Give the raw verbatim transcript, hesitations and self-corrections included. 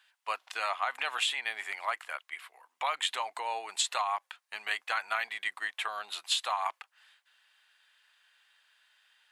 But uh, I've never seen anything like that before. Bugs don't go and stop and make ninety degree turns and stop.